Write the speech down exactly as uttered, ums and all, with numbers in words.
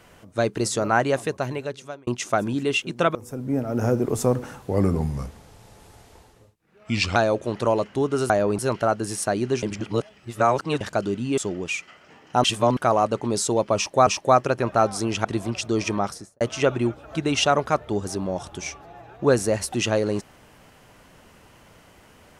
vai pressionar e afetar negativamente famílias e trabalhadores. Israel controla todas as entradas e saídas de mercadorias e pessoas. A escalada começou após quatro atentados em Israel entre vinte e dois de março e sete de abril, que deixaram quatorze mortos. O exército israelense